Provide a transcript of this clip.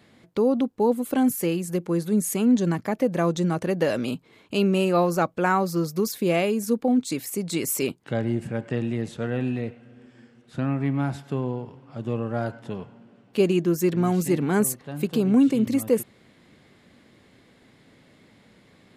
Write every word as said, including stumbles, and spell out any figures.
todo o povo francês depois do incêndio na Catedral de Notre-Dame. Em meio aos aplausos dos fiéis, o pontífice disse: Cari fratelli e sorelle, sono rimasto addolorato. Queridos irmãos e irmãs, fiquei muito entristecido